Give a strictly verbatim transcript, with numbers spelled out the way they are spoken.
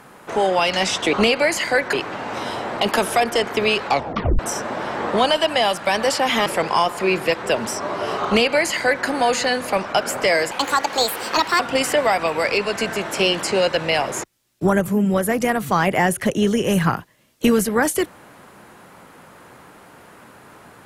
Paulina Street. Neighbors heard and confronted three occupants. One of the males brandished a hand from all three victims. Neighbors heard commotion from upstairs and called the police. And upon police arrival, were able to detain two of the males, one of whom was identified as Kaili Eha. He was arrested